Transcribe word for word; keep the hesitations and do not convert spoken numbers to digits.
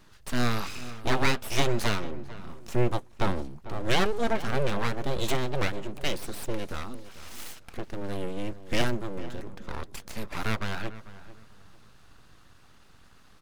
자, 영화 주연장, 김복동, 또 외환부를 다룬 영화들이 이전에도 많이 좀 꽤 있었습니다. 그렇기 때문에 이 외환부 문제를 우리가 어떻게 바라봐야 할까?